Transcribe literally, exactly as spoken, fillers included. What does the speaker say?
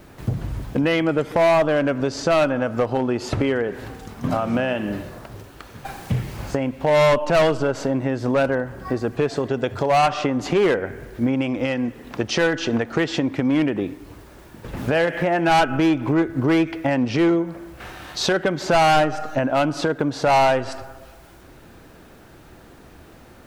In the name of the Father, and of the Son, and of the Holy Spirit. Amen. Saint Paul tells us in his letter, his epistle to the Colossians here, meaning in the church, in the Christian community, there cannot be Greek and Jew, circumcised and uncircumcised,